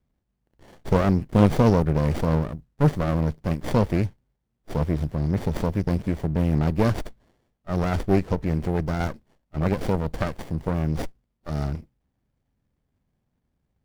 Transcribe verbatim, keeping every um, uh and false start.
So I'm going solo today. So uh, first of all, I want to thank Sophie. Sophie's in front of me. So Sophie, thank you for being my guest uh, last week. Hope you enjoyed that. Um, I got several texts from friends uh,